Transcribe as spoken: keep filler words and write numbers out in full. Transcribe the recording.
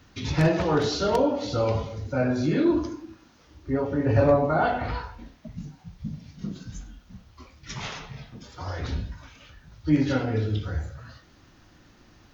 ten or so, so if that is you, feel free to head on back. All right. Please join me as we pray.